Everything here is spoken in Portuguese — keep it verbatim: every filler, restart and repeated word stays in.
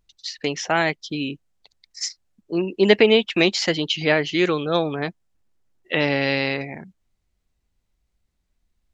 se pensar é que, in- independentemente se a gente reagir ou não, né? é,